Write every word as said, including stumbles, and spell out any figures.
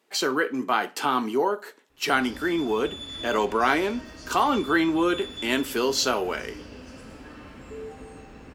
Tracks are written by Tom York, Johnny Greenwood, Ed O'Brien, Colin Greenwood, and Phil Selway.